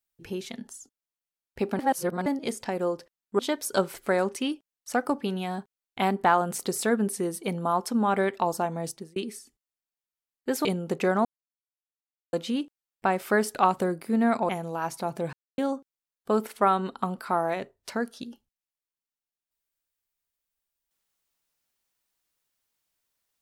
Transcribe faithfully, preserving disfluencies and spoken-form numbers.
patients. Paper is titled Relationships of Frailty, Sarcopenia, and Balance Disturbances in Mild to Moderate Alzheimer's Disease. This was in the journal by first author Güner and last author Halil, both from Ankara, Turkey.